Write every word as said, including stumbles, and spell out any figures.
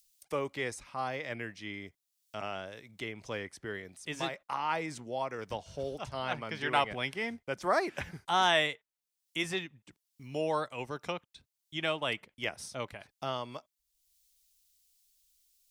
focus, high energy uh, gameplay experience. Is My it... eyes water the whole time I'm doing it. Because you're not it. blinking? That's right. uh, is it more Overcooked? You know, like... Yes. Okay. Um,